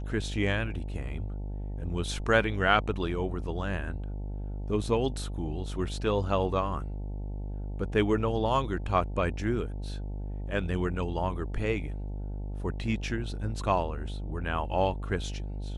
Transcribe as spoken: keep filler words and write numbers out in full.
Christianity came and was spreading rapidly over the land, those old schools were still held on, but they were no longer taught by Druids, and they were no longer pagan, for teachers and scholars were now all Christians.